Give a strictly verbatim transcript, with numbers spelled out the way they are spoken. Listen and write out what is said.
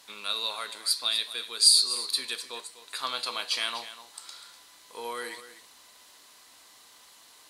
and a little hard to explain. If it was a little too difficult, comment on my channel, or